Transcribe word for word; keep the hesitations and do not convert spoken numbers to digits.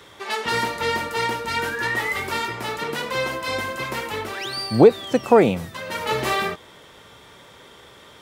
Whip the cream.